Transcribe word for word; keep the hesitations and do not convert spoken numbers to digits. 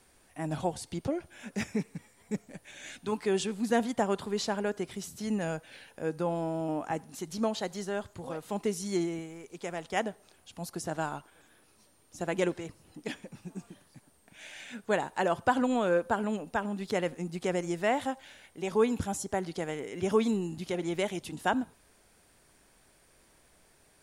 and horse people. Donc, euh, je vous invite à retrouver Charlotte et Christine euh, dans, à, c'est dimanche à dix heures pour euh, Fantaisie et, et Cavalcade. Je pense que ça va, ça va galoper. Voilà. Alors, parlons, euh, parlons, parlons du, cal- du Cavalier Vert. L'héroïne principale du Cavalier, l'héroïne du Cavalier Vert est une femme.